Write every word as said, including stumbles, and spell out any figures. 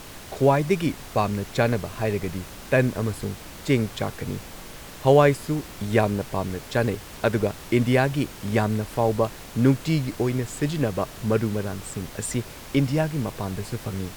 ꯈ꯭ꯋꯥꯏꯗꯒꯤ ꯄꯥꯝꯅ ꯆꯥꯅꯕ ꯍꯥꯏꯔꯒꯗꯤ ꯇꯟ ꯑꯃꯁꯨꯡ ꯆꯦꯡ ꯆꯥꯛꯀꯅꯤ꯫ ꯍꯋꯥꯏꯁꯨ ꯌꯥꯝꯅ ꯄꯥꯝꯅ ꯆꯥꯅꯩ ꯑꯗꯨꯒ ꯏꯟꯗꯤꯌꯥꯒꯤ ꯌꯥꯝꯅ ꯐꯥꯎꯕ ꯅꯨꯡꯇꯤꯒꯤ ꯑꯣꯏꯅ ꯁꯤꯖꯤꯟꯅꯕ ꯃꯔꯨ ꯃꯔꯥꯡꯁꯤꯡ ꯑꯁꯤ ꯏꯟꯗꯤꯌꯥꯒꯤ ꯃꯄꯥꯟꯗꯁꯨ ꯐꯪꯏ꯫